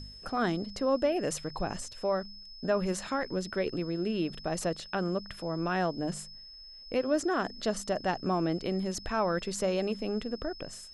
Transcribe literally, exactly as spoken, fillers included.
inclined to obey this request, for, though his heart was greatly relieved by such unlooked-for mildness, it was not just at that moment in his power to say anything to the purpose.